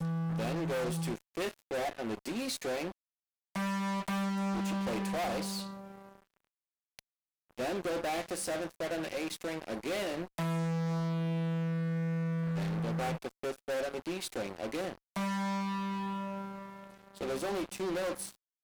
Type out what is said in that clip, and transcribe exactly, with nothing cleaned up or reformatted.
then goes to fifth fret on the D string, which you play twice, then go back to seventh fret on the A string again, then go back to fifth fret on the D string again. So there's only two notes